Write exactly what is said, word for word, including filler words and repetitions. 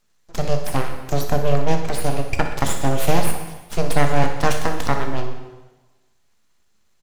Utilitza des d'avionetes i helicòpters lleugers fins a reactors d'entrenament.